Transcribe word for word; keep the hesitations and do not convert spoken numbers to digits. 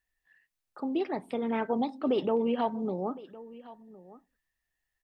Không biết là Selena Gomez có bị đôi không nữa.